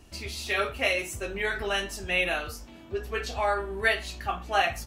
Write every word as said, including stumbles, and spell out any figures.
to showcase the Muir Glen tomatoes, with which are rich, complex,